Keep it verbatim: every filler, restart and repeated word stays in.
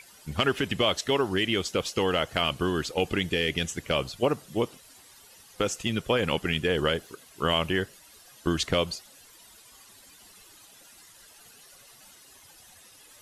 one hundred fifty bucks. Go to radio stuff store dot com. Brewers opening day against the Cubs. What a what best team to play on opening day, right? Around here. Brewers Cubs.